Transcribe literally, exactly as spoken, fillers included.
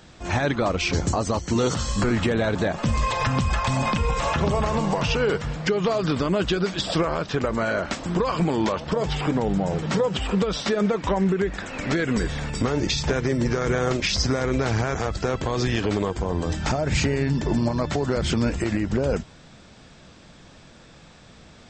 Hər qarışı, azadlıq bölgələrdə. Toğananın başı gözəldir dana gedib istirahət eləməyə. Bıraxmırlar, propiskun olmalı. Propiskuda istəyəndə qambirik vermir. Mən istədiyim idarənin işçilərində hər həftə pazı yığımını aparırlar. Hər şeyin monopoliyasını eləyiblər.